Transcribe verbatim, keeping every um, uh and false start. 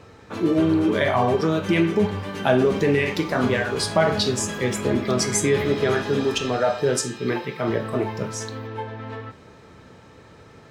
un, eh, ahorro de tiempo al no tener que cambiar los parches. Este, entonces sí, definitivamente es mucho más rápido al simplemente cambiar conectores.